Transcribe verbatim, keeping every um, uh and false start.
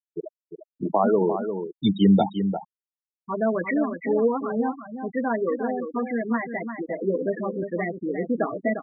五花肉肉一斤吧，一斤吧。好的，我知道，我知道，我好像我知道有的超市卖带皮的，有的超市不带皮的，去找再找。